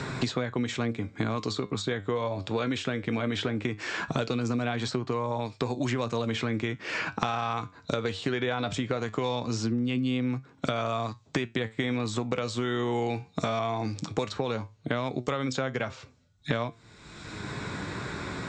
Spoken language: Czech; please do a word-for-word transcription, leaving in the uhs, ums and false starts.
svoje jako myšlenky. Jo? To jsou prostě jako tvoje myšlenky, moje myšlenky, ale to neznamená, že jsou to toho uživatele myšlenky. A ve chvíli, kdy já například jako změním uh, typ, jakým zobrazuju uh, portfolio, jo? Upravím třeba graf, jo?